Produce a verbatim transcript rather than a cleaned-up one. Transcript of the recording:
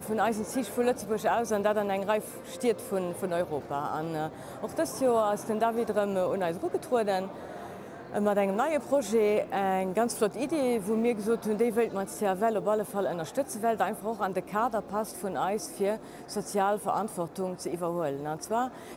Von unserem Ziel von Lützeburg aus und das dann ein Reif steht von, von Europa. Und, äh, auch das Jahr ist dann da wiederum an uns getreten mit einem neuen Projekt, eine ganz flotte Idee, wo wir gesagt haben, die Welt man sehr well auf alle Fall unterstützen, weil einfach auch an den Kader passt von uns für Sozialverantwortung zu überholen. Und zwar